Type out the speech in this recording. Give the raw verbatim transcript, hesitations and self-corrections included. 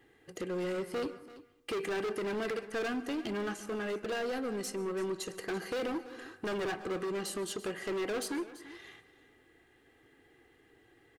Te lo voy a decir, que claro, tenemos el restaurante en una zona de playa donde se mueve mucho extranjero, donde las propinas son súper generosas.